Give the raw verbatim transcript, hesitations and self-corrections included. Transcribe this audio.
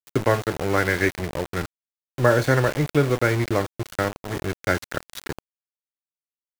de bank een online rekening openen. Maar er zijn er maar enkele waarbij je niet lang moet gaan om je identiteitskaart te scannen.